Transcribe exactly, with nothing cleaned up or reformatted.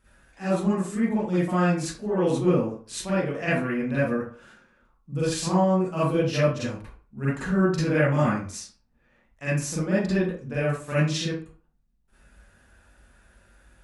As one frequently finds squirrels will, spite of every endeavor, the song of the Jub-Jub recurred to their minds and cemented their friendship